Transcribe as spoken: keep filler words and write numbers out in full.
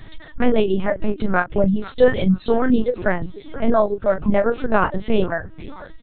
My lady heart picked him up when he stood in sore need of friends, and old Cork never forgot the favor.